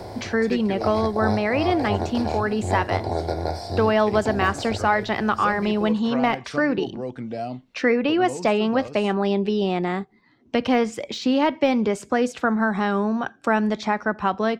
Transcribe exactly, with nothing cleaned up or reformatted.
Trudy Nickel were married in nineteen forty-seven. Doyle was a master sergeant in the Army when he met Trudy. Trudy was staying with family in Vienna because she had been displaced from her home from the Czech Republic